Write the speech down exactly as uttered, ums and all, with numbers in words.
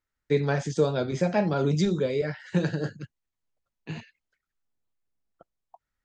Tin mahasiswa nggak bisa kan malu juga ya.